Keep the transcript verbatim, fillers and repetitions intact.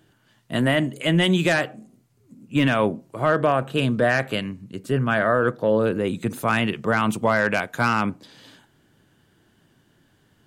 And then and then you got, you know, Harbaugh came back, and it's in my article that you can find at browns wire dot com.